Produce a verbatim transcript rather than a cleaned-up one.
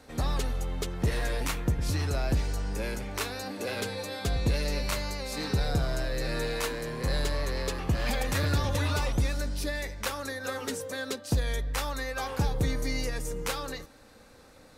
Yeah, she like, yeah, yeah, yeah, she like, yeah, yeah. Hey, you know we like in the check, don't it? Let me spend the check on it. I call V V S, don't it?